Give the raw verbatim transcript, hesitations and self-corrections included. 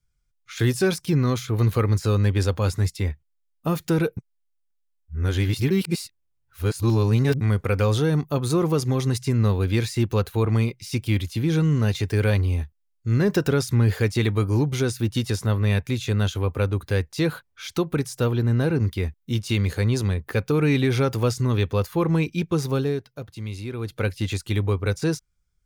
Швейцарский нож в информационной безопасности. Автор Наживись. Мы продолжаем обзор возможностей новой версии платформы Security Vision, начатой ранее. На этот раз мы хотели бы глубже осветить основные отличия нашего продукта от тех, что представлены на рынке, и те механизмы, которые лежат в основе платформы и позволяют оптимизировать практически любой процесс